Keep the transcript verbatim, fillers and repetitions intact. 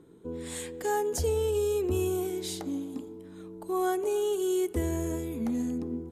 感激灭世过你的人